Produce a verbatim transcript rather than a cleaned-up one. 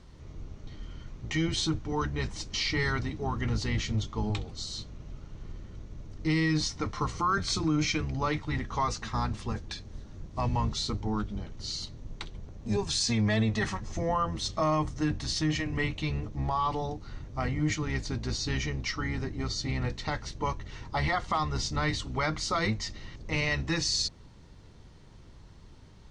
Do subordinates share the organization's goals? Is the preferred solution likely to cause conflict amongst subordinates? You'll see many different forms of the decision-making model. Uh, usually it's a decision tree that you'll see in a textbook. I have found this nice website, and this